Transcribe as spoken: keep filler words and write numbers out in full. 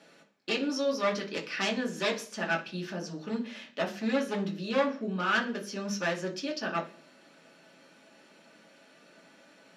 Ebenso solltet ihr keine Selbsttherapie versuchen. Dafür sind wir Human- bzw. Tiertherapeuten